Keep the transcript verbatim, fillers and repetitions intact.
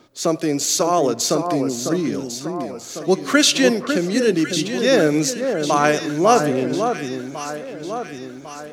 something solid, something real. Well, Christian community begins by loving.